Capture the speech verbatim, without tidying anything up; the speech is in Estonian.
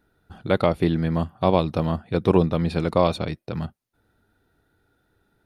läga filmima, avaldama ja turundamisele kaasa aitama.